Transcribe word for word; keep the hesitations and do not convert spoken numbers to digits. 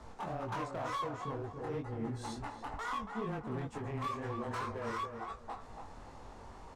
uh, just off personal aid use, you'd have to reach your hands in once a day.